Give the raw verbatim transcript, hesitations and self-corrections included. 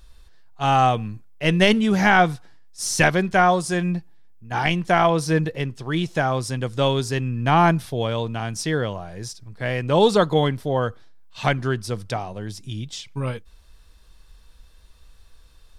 Um, and then you have seven thousand, nine thousand, and three thousand of those in non-foil, non-serialized. Okay. And those are going for hundreds of dollars each. Right.